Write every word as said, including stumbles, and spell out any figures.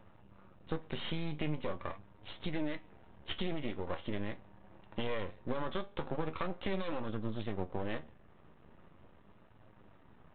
ちょっと引いてみちゃうか。引きでね。引きで見ていこうか、引きでね。いえ、じゃあまあちょっとここで関係ないものをちょっと移していこう、こうね。